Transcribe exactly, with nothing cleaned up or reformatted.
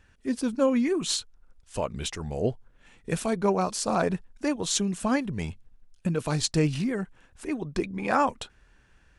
"It's of no use," thought Mister Mole. "If I go outside, they will soon find me, and if I stay here, they will dig me out."